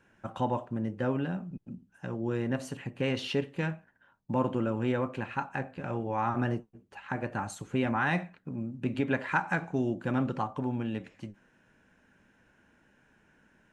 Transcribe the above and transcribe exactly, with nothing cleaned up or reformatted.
عقابك من الدولة. ونفس الحكاية الشركة برضو لو هي واكلة حقك أو عملت حاجة تعسفية معاك بتجيب لك حقك، وكمان بتعاقبهم من اللي بتدي